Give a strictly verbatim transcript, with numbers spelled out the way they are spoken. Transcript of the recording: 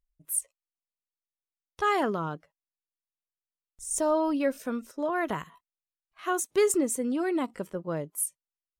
Dialogue. So you're from Florida. How's business in your neck of the woods?